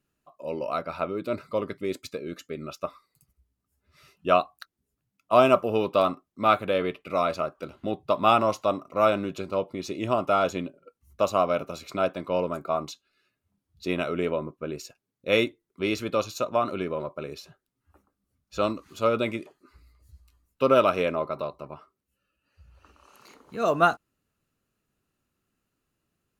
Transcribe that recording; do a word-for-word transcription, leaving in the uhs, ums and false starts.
ollut aika hävytön, kolmekymmentäviisi pilkku yksi pinnasta. Ja aina puhutaan McDavid, Draisaitl, mutta mä nostan Ryan Nugent-Hopkinsin ihan täysin tasavertaisiksi näiden kolmen kanssa siinä ylivoimapelissä. Ei viisivitosessa, vaan ylivoimapelissä. Se on, se on jotenkin todella hienoa katsottavaa. Joo, mä